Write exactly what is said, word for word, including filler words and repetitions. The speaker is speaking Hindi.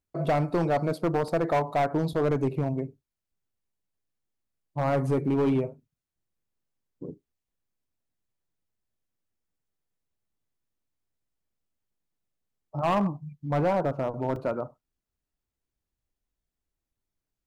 आप जानते होंगे, आपने इस पे बहुत सारे कार्टून्स वगैरह देखे होंगे। हाँ एग्जैक्टली वही है। हाँ, मजा आ रहा था बहुत ज्यादा।